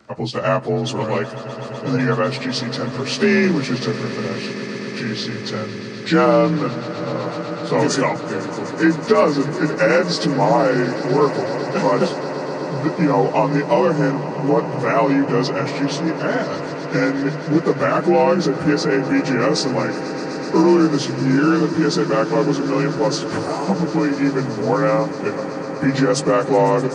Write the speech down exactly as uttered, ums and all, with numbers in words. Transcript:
apples to apples, but like, and then you have S G C ten Pristine, which is different than S G C ten Gem, and uh, so it's complicated. It does, it, it adds to my work, but, you know, on the other hand, what value does S G C add? And with the backlogs at P S A and B G S, and like, earlier this year, the P S A backlog was a million plus, probably even more now. B G S backlog